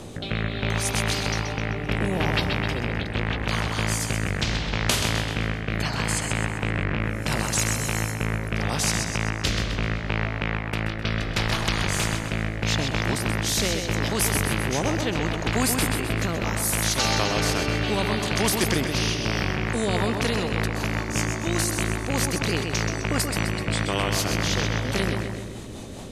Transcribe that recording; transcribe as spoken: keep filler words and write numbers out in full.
U ovom trenutku pusti prik. U ovom pusti prik. U ovom trenutku pusti prik. Pusti prik.